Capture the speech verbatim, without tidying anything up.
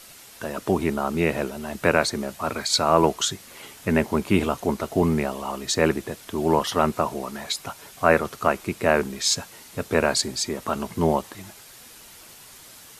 ja puhinaa miehellä näin peräsimen varressa aluksi, ennen kuin kihlakunta kunnialla oli selvitetty ulos rantahuoneesta, airot kaikki käynnissä ja peräsin siepannut nuotin.